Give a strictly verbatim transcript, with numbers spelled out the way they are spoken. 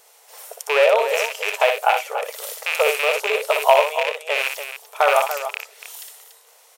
Braille is key-type ASCII writing, so it's mostly of all-mean and pyroxene.